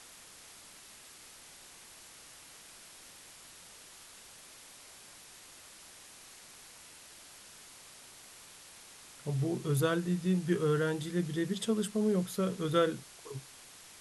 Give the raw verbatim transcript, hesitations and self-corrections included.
Bu özel dediğin bir öğrenciyle birebir çalışma mı yoksa özel grup?